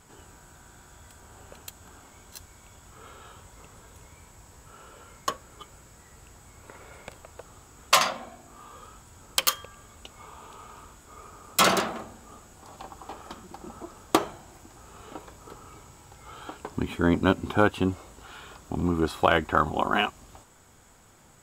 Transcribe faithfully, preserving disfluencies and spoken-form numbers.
Make sure ain't nothing touching. We'll move this flag terminal around.